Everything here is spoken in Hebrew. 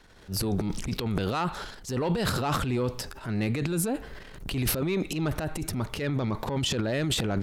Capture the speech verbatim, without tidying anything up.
זוג פתאום ברע, זה לא בהכרח להיות הנגד לזה, כי לפעמים אם אתה תתמקם במקום שלהם, של